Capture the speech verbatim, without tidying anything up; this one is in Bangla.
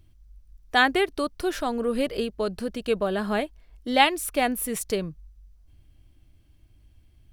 তাঁদের তথ্য সংগ্রহের এই পদ্ধতিকে বলা হয় ল্যান্ডস্ক্যান সিস্টেম।